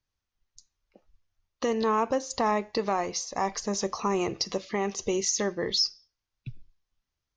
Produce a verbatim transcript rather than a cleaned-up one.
The Nabaztag device acts as a client to the France-based servers.